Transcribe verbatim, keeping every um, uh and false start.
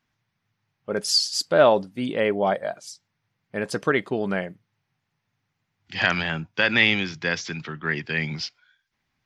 but it's spelled V A Y S, and it's a pretty cool name. Yeah, man, that name is destined for great things.